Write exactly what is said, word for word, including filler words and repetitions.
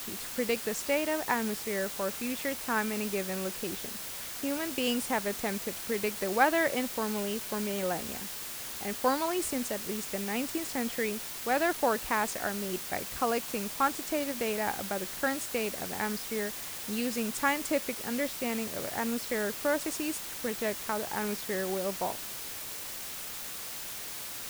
to predict the state of atmosphere for future time in a given location. Human beings have attempted to predict the weather informally for millennia. And formally since at least the nineteenth century, weather forecasts are made by collecting quantitative data about the current state of the atmosphere and using scientific understanding of atmospheric processes to project how the atmosphere will evolve.